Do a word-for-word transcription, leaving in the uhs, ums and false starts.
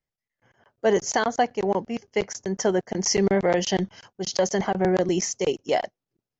But it sounds like it won't be fixed until the consumer version, which doesn't have a release date yet.